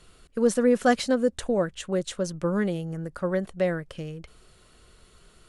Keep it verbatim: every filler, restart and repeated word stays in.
It was the reflection of the torch which was burning in the Corinth barricade.